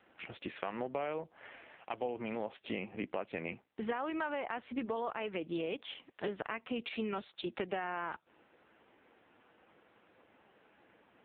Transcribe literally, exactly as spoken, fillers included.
SunMobile a bol v minulosti vyplatený. Zaujímavé asi by bolo aj vedieť, z akej činnosti teda